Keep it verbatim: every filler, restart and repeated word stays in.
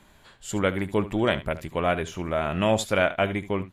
sull'agricoltura, in particolare sulla nostra agricoltura